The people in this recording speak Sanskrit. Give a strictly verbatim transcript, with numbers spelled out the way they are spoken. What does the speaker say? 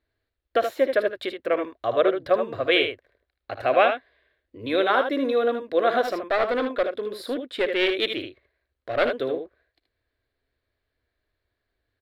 तस्य चलच्चित्रम् अवरुद्धं भवेत् अथवा न्यूनातिन्यूनं पुनः सम्पादनं कर्तुं सूच्यते इति, परन्तु